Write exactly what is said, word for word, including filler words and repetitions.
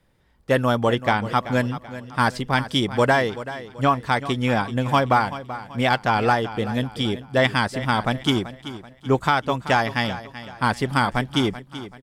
แต่หน่วยบริการรับเงินห้าสิบพันกีบบ่ได้ย้อนค่าขี้เหงื่อหนึ่งร้อยบาทมีอัตราไล่เป็นเงินกีบได้ห้าสิบห้าพันกีบลูกค้าต้องจ่ายให้ห้าสิบห้าพันกีบ